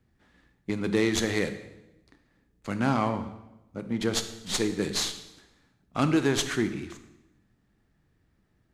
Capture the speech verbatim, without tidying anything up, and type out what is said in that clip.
in the days ahead. For now, let me just say this. Under this treaty,